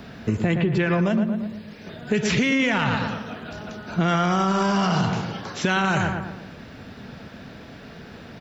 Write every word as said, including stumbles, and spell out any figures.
Thank you, gentlemen. It's here. Ah, so